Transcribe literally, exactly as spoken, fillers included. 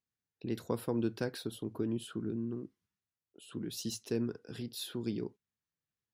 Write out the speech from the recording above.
Les trois formes de taxe sont connues sous le nom sous le système Ritsuryō.